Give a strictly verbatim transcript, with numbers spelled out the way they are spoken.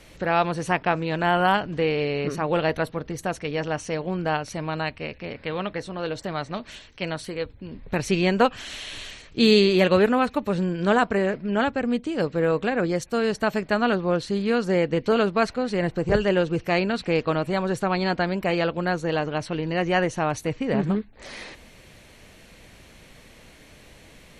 Esperábamos esa camionada de esa huelga de transportistas, que ya es la segunda semana que, que, que bueno, que es uno de los temas, ¿no?, que nos sigue persiguiendo. Y, y el gobierno vasco pues no la, pre, no la ha permitido, pero claro, y esto está afectando a los bolsillos de, de todos los vascos y en especial de los vizcaínos, que conocíamos esta mañana también que hay algunas de las gasolineras ya desabastecidas, ¿no? Uh-huh.